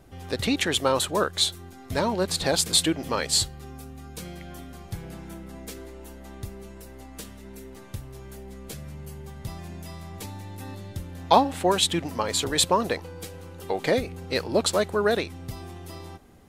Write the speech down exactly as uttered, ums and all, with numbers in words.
The teacher's mouse works. Now let's test the student mice. All four student mice are responding. Okay, it looks like we're ready.